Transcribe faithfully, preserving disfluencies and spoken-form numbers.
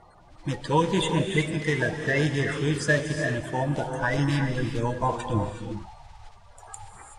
Methodisch entwickelte Lattei hier frühzeitig eine Form der teilnehmenden Beobachtung.